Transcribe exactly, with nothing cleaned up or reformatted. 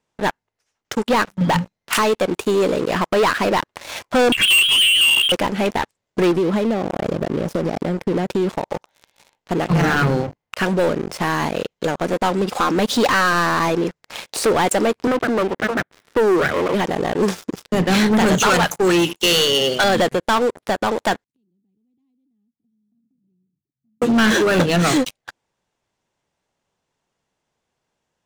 แบบทุกอย่างแบบให้เต็มที่อะไรเงี้ยเขาก็อยากให้แบบเพิ่มในการให้แบบรีวิวให้หน่อยอะไรแบบนี้ส่วนใหญ่นั่นคือหน้าที่ของพนักงานข้างบนใช่เราก็จะต้องมีความไม่ขี้อายมีสวยจะไม่ไม่เป็นมันต้องแบบสวยขนาดนั้นแต่จะต้องแบบคุยเก่งเออแต่จะต้องจะต้องจัดพูดมากด้วยอย่างเงี้ยหรอ